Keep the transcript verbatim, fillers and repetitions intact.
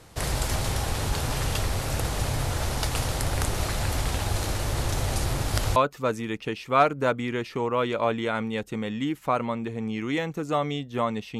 وزیر کشور، دبیر شورای عالی امنیت ملی، فرمانده نیروی انتظامی، جانشین